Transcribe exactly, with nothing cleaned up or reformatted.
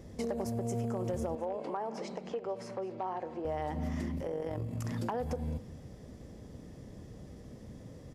Taką specyfiką jazzową, mają coś takiego w swojej barwie, yy, ale to